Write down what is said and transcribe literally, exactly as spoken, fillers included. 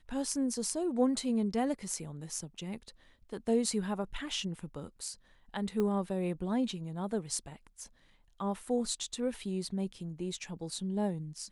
Persons are so wanting in delicacy on this subject that those who have a passion for books, and who are very obliging in other respects, are forced to refuse making these troublesome loans.